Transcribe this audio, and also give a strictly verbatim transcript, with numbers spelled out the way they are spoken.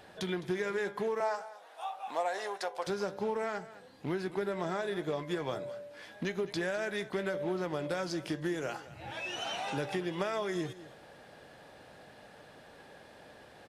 Tulimpigia wewe kura, mara hii utapoteza kura, mwezi kwenda mahali. Nikamwambia bwana, niko tayari kwenda kuuza mandazi Kibera, lakini Maui